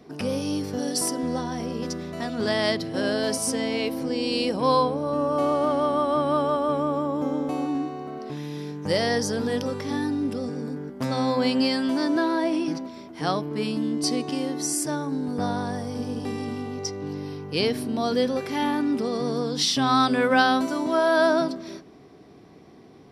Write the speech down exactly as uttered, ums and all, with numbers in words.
Gave her some light and led her safely home. There's a little candle glowing in the night, helping to give some light. If more little candles shone around the world,